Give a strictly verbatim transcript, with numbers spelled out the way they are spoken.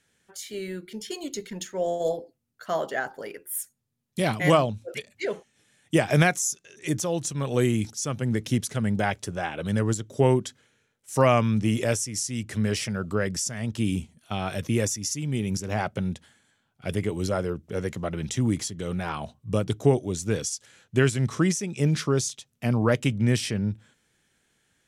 to continue to control college athletes. Yeah, and well, yeah, and that's it's ultimately something that keeps coming back to that. I mean, there was a quote from the S E C commissioner, Greg Sankey, uh, at the S E C meetings that happened, I think it was either, I think it might have been two weeks ago now, but the quote was this: "There's increasing interest and recognition